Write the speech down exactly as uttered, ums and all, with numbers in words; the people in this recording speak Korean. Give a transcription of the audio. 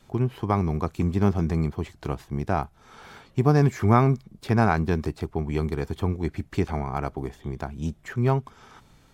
군 수박농가 김진원 선생님 소식 들었습니다. 이번에는 중앙재난안전대책본부 연결해서 전국의 비 피해 상황 알아보겠습니다. 이충영